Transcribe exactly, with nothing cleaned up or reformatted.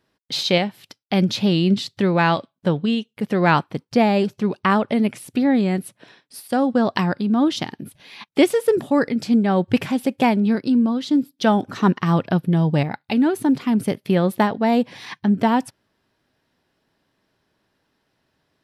shift and change throughout the week, throughout the day, throughout an experience, so will our emotions. This is important to know because, again, your emotions don't come out of nowhere. I know sometimes it feels that way, and that's